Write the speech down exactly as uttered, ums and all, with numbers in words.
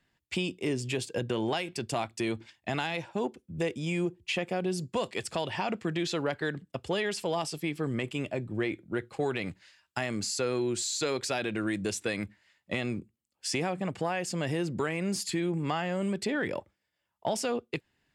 Pete is just a delight to talk to, and I hope that you check out his book. It's called How to Produce a Record, A Player's Philosophy for Making a Great Recording. I am so, so excited to read this thing and see how I can apply some of his brains to my own material. Also, if